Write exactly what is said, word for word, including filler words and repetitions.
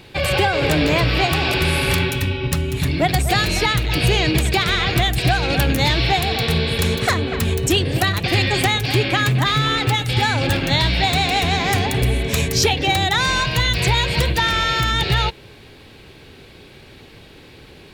Let's go to Memphis, where the sun shines in the sky. Let's go to Memphis, honey, deep fried pickles and pecan pie. Let's go to Memphis, shake it off and testify. No.